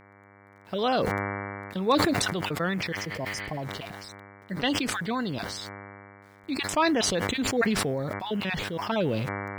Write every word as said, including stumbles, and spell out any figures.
Hello, and welcome to the Laverne Church of Christ podcast, and thank you for joining us. You can find us at two forty-four Old Nashville Highway